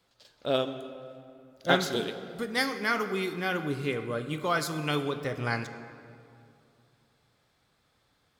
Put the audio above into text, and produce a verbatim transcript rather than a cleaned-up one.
Um, absolutely. Um, but now, now that we now that we're here, right? You guys all know what Deadlands.